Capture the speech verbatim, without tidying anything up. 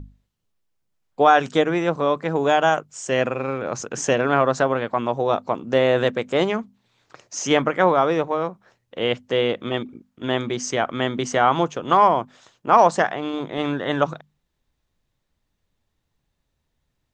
Cualquier videojuego que jugara, ser, o sea, ser el mejor. O sea, porque cuando jugaba, de, de pequeño, siempre que jugaba videojuegos, este, me, me envicia- me enviciaba mucho. No, no, o sea, en, en, en los,